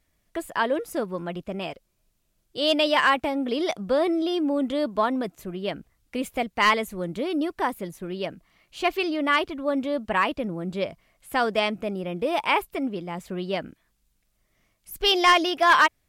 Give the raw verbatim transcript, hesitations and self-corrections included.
Marcus அலோன்சோவும் அடித்தனர். ஏனைய ஆட்டங்களில் பெர்ன்லி மூன்று பான்மத் சுழியம், கிறிஸ்டல் பேலஸ் ஒன்று நியூகாசில் சுழியம், ஷெஃபீல்ட் யுனைடெட் ஒன்று பிரைட்டன் ஒன்று, சவுத்ஆம்ப்டன் இரண்டு ஆஸ்டன் வில்லா சுழியம். Spain La Liga